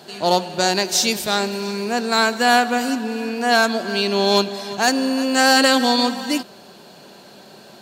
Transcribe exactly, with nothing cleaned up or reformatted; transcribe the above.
ربنا اكشف عنا العذاب إنا مؤمنون أنى لهم الذكر